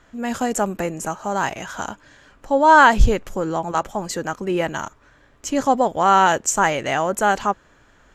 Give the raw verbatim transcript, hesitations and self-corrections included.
ไม่ค่อยจำเป็นสักเท่าไหร่ค่ะเพราะว่าเหตุผลรองรับของชุดนักเรียนอะที่เขาบอกว่าใส่แล้วจะท